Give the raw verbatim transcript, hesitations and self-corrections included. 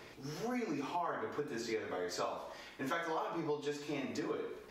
Really hard to put this together by yourself. In fact, a lot of people just can't do it.